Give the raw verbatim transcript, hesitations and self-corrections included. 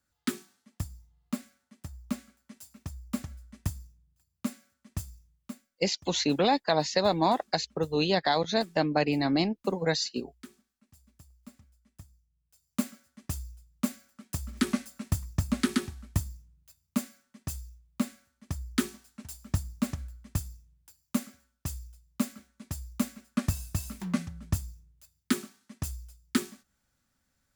És possible que la seva mort es produí a causa d'enverinament progressiu.